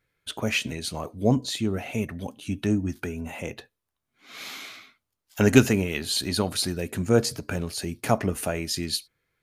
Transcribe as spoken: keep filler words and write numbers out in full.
This question is like, once you're ahead, what do you do with being ahead? And the good thing is, is obviously they converted the penalty, couple of phases,